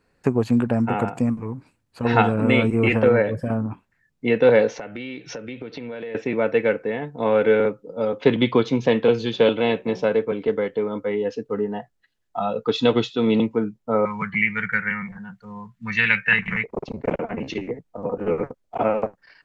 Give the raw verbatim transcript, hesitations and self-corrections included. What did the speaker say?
से कोचिंग के टाइम पे करते हाँ हैं लोग, सब हो हाँ, नहीं जाएगा, ये हो ये तो जाएगा, है, वैसे आएगा। ये तो है, सभी सभी कोचिंग वाले ऐसी बातें करते हैं। और अ, फिर भी कोचिंग सेंटर्स जो चल रहे हैं इतने सारे खुल के बैठे हुए हैं भाई, ऐसे थोड़ी ना है। अ, कुछ ना कुछ तो मीनिंगफुल वो डिलीवर कर रहे होंगे ना, तो मुझे लगता है कि भाई कोचिंग करवानी चाहिए। और